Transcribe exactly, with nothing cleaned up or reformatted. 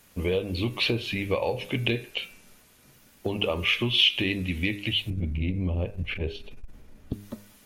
werden sukzessive aufgedeckt und am Schluss stehen die wirklichen Begebenheiten fest.